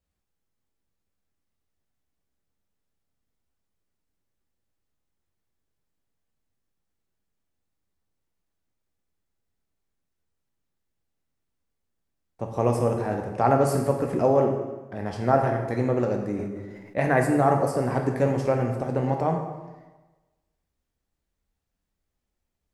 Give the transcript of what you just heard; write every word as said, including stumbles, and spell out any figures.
طب خلاص اقول لك حاجه، طب تعالى بس نفكر في الاول يعني عشان نعرف احنا محتاجين مبلغ قد ايه. احنا عايزين نعرف اصلا نحدد كام المشروع اللي نفتح ده المطعم.